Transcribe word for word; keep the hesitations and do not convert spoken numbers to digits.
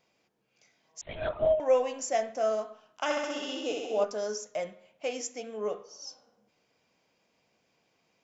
Singapore Rowing Centre, I T E Headquarters and Hastings Roads.